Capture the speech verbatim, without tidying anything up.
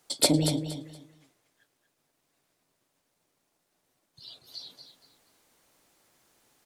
to me.